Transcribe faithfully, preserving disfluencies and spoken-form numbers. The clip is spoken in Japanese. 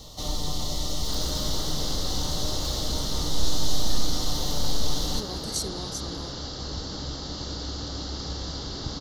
私もその